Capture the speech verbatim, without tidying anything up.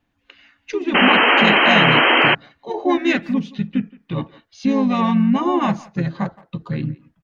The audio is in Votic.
Tšuso Matti äänitti. Oho meklust tyttö, sillä on naaste hattukai.